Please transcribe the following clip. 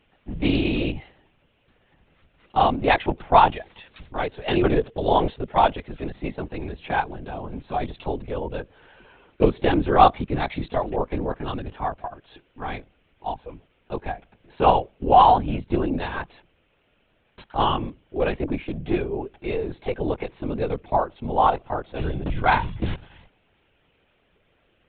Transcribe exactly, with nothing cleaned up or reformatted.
the, um, the actual project, right? So anybody that belongs to the project is going to see something in this chat window. And so I just told Gil that those stems are up. He can actually start working, working on the guitar parts, right? Awesome. Okay. So while he's doing that, um, what I think we should do is take a look at some of the other parts, melodic parts that are in the track.